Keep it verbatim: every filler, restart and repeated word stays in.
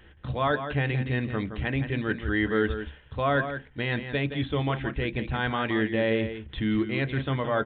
Clark Kennington from Kennington Retrievers. Clark, man, thank you so much for taking time out of your day to answer some of our